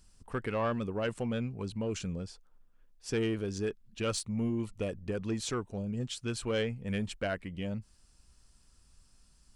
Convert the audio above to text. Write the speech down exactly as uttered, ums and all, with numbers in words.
The crooked arm of the rifleman was motionless, save as it just moved that deadly circle an inch this way, an inch back again.